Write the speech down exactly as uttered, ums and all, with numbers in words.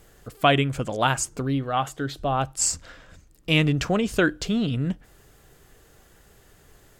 are fighting for the last three roster spots. And in twenty thirteen,